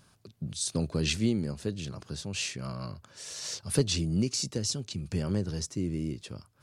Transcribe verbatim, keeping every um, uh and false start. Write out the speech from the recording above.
ce dans quoi je vis, mais en fait, j'ai l'impression que je suis un... En fait, j'ai une excitation qui me permet de rester éveillé, tu vois.